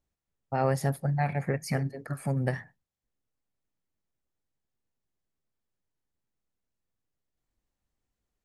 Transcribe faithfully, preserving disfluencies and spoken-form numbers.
Wow, esa fue una reflexión muy profunda.